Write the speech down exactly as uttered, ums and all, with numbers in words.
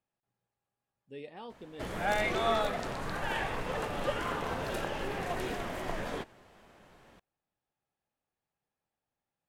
The Alchemist. Hang on.